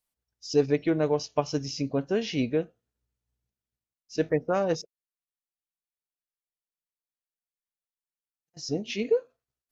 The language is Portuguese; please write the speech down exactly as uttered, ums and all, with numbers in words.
Você vê que o negócio passa de cinquenta gigas. Você pensa, ah, é trezentos gigas?